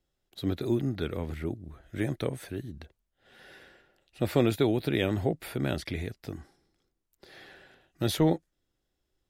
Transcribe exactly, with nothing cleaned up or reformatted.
som ett under av ro, rent av frid. Så funnits det återigen hopp för mänskligheten. Men så